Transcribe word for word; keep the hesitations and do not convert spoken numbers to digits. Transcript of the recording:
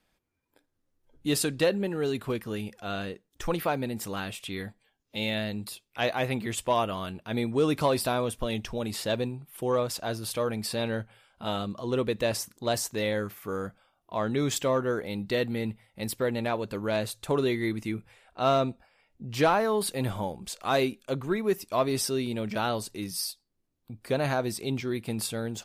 Yeah, so Dedmon really quickly, uh, twenty-five minutes last year, and I, I think you're spot on. I mean, Willie Cauley-Stein was playing twenty-seven for us as a starting center, um, a little bit less, less there for our new starter in Dedmon and spreading it out with the rest. Totally agree with you. Um, Giles and Holmes. I agree with, obviously, you know, Giles is going to have his injury concerns.